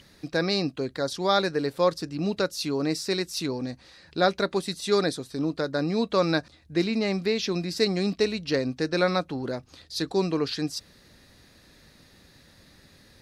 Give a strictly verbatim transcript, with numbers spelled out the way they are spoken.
Orientamento e casuale delle forze di mutazione e selezione. L'altra posizione, sostenuta da Newton, delinea invece un disegno intelligente della natura. Secondo lo scienziato